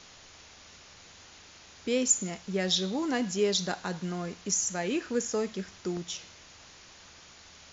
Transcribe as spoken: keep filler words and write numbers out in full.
Песня «Я живу, надежда одной» из своих высоких туч.